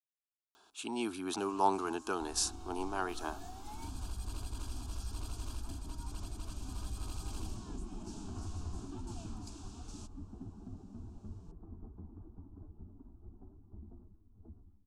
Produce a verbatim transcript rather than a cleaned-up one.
She knew he was no longer an Adonis when he married her.